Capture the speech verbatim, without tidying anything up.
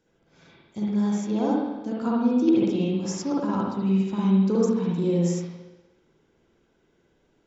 And last year, the community again was sold out to refine those ideas.